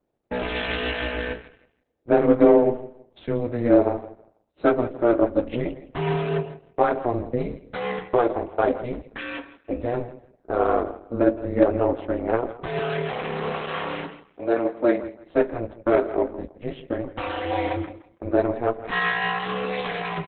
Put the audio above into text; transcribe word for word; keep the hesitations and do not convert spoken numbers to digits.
Then we go to the uh, seventh fret of the G, five on B, five on side E. Again, uh, let the uh, notes ring out. And then we play second fret of the G string. And then we have